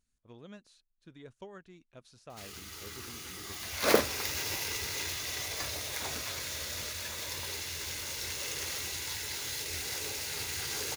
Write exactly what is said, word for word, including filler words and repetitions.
The limits to the authority of society over the individual.